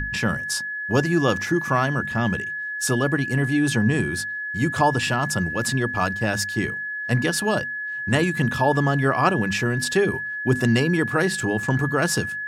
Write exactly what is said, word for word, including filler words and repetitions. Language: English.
Insurance. Whether you love true crime or comedy, celebrity interviews or news, you call the shots on what's in your podcast queue. And guess what? Now you can call them on your auto insurance too with the Name Your Price tool from Progressive.